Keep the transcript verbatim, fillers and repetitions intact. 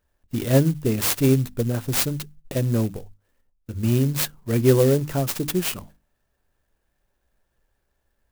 The end they esteemed beneficent and noble, the means regular and constitutional.